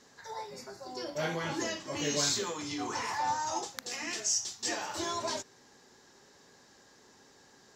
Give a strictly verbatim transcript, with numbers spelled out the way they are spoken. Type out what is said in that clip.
Let me show you how it's done.